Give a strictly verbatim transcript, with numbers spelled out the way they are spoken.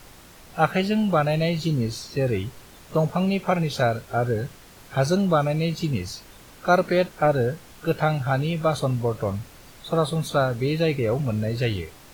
आखाइजों बानायनाय जिनिस जेरै दंफांनि फार्निचार आरो हाजों बानायनाय जिनिस, कारपेट आरो गोथां हानि बासन-बर्तन सरासनस्रा बे जायगायाव मोननाय जायो।